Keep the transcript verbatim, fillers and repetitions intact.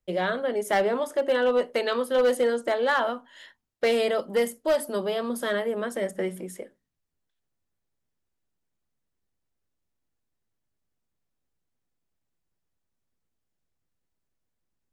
llegando, ni sabíamos que tenía lo ve- teníamos los vecinos de al lado, pero después no veíamos a nadie más en este edificio.